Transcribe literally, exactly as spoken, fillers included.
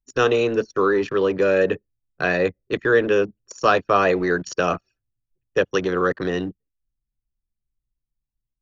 stunning. The story is really good. Uh, if you're into sci-fi weird stuff, definitely give it a recommend.